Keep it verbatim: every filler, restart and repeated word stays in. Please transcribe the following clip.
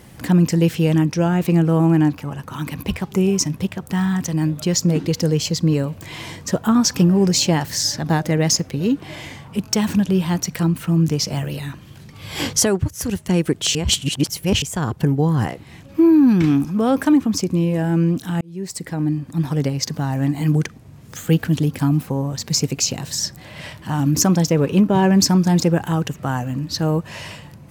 coming to live here, and I'm driving along, and I go like, oh, I can pick up this and pick up that, and then just make this delicious meal. So asking all the chefs about their recipe, it definitely had to come from this area. So what sort of favourite chefs you dress up and why? Hmm. Well, coming from Sydney, um, I used to come in, on holidays to Byron and would frequently come for specific chefs. Um, sometimes they were in Byron, sometimes they were out of Byron. So